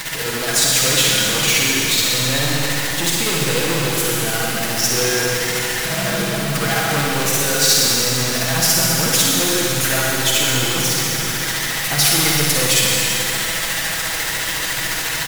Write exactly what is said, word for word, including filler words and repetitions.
in that situation, in those shoes, and then just be available for them as they're uh, grappling with this, and then ask them, what's the way they can travel this journey with you? Ask for an invitation.